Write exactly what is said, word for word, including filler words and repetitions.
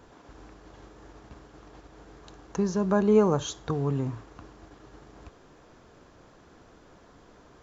ты заболела что ли